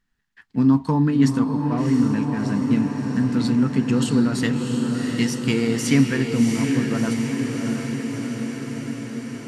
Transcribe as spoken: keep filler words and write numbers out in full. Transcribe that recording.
Uno come y está ocupado y no le alcanza el tiempo. Entonces lo que yo suelo hacer es que siempre le tomo una foto a las